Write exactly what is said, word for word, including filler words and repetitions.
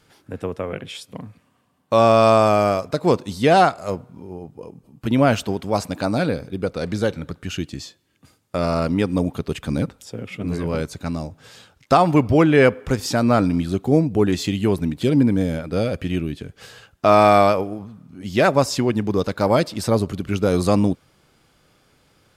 этого товарищества. А, так вот, я понимаю, что вот у вас на канале, ребята, обязательно подпишитесь, меднаука точка нет называется верно. Канал. Там вы более профессиональным языком, более серьезными терминами, да, оперируете. А, я вас сегодня буду атаковать и сразу предупреждаю зануд.